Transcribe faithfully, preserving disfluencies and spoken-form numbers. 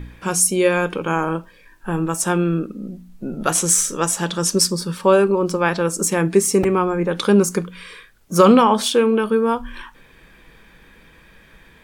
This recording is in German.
passiert oder ähm, was haben, was ist, was hat Rassismus für Folgen und so weiter. Das ist ja ein bisschen immer mal wieder drin. Es gibt Sonderausstellungen darüber.